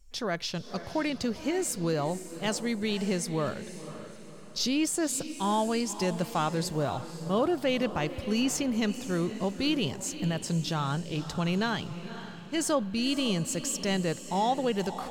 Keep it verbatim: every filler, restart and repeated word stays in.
direction according to His will as we read His Word. Jesus always did the Father's will, motivated by pleasing Him through obedience, and that's in John eight twenty-nine. His obedience extended all the way to the